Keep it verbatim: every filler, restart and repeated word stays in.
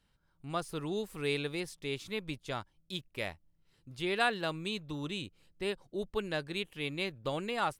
मसरूफ रेलवे स्टेशनें बिच्चा इक ऐ, जेह्‌ड़ा लम्मी दूरी ते उपनगरी ट्रेनें दौनें आस्तै